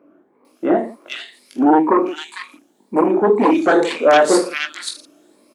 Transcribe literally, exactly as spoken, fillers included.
ya, mengikut mengikuti pada uh,